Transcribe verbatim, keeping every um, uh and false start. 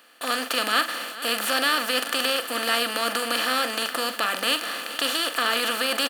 अन्त्यमा एकजना व्यक्तिले उनलाई मधुमेह निको पार्ने केही आयुर्वेदिक